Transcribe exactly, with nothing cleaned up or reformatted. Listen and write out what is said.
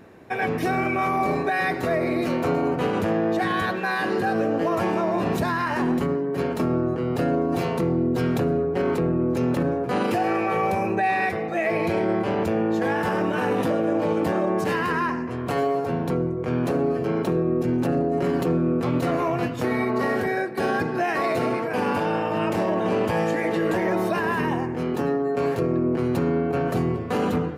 Come on back, baby. Try my loving one more time. Come on back, baby. Try my loving one more time. I'm gonna treat you real good, baby. I'm gonna treat you real fine.